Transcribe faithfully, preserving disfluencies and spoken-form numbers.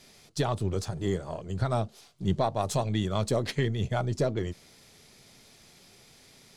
家族的产业了哈。你看到你爸爸创立，然后交给你啊，你交给你。